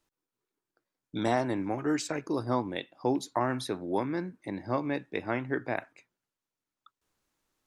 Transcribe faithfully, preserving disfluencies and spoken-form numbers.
Man in motorcycle helmet holds arms of woman in helmet behind her back.